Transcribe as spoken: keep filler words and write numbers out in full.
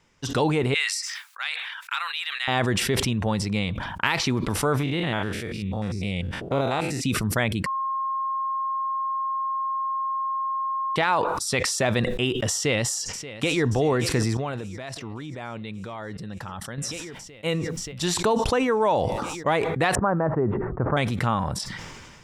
Just go get his, right? I don't need him to average fifteen points a game. I actually would prefer if he didn't average fifteen points a game. What I like to see from Frankie out six, seven, eight assists. Get your boards because he's one of the best rebounding guards in the conference. And just go play your role, right? That's my message to Frankie Collins.